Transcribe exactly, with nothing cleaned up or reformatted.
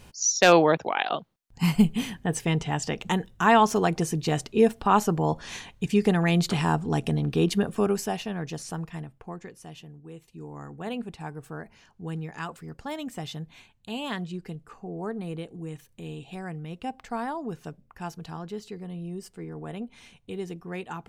so worthwhile. That's fantastic. And I also like to suggest, if possible, if you can arrange to have like an engagement photo session or just some kind of portrait session with your wedding photographer when you're out for your planning session, and you can coordinate it with a hair and makeup trial with the cosmetologist you're going to use for your wedding, it is a great opportunity